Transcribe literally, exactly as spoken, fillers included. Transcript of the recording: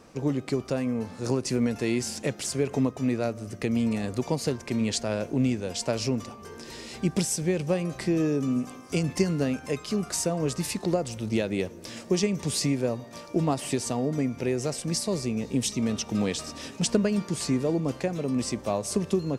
O orgulho que eu tenho relativamente a isso é perceber como a comunidade de Caminha, do Concelho de Caminha, está unida, está junta. E perceber bem que entendem aquilo que são as dificuldades do dia-a-dia. Hoje é impossível uma associação ou uma empresa assumir sozinha investimentos como este, mas também é impossível uma Câmara Municipal, sobretudo uma